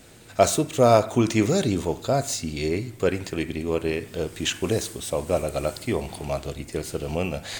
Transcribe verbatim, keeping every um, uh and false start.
Asupra cultivării vocației părintelui Grigore Pișculescu sau Gala Galaction, cum a dorit el să rămână,